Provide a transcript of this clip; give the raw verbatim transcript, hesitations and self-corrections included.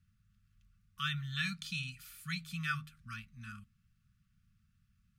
I'm low-key freaking out right now.